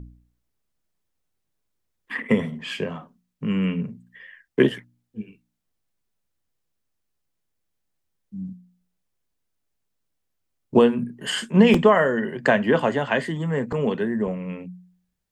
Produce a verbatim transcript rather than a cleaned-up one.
嘿，是啊，嗯，所以是，嗯嗯。我是那一段儿感觉好像还是因为跟我的这种